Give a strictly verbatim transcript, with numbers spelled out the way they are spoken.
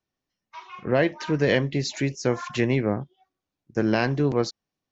Right through the empty streets of Geneva, the landau was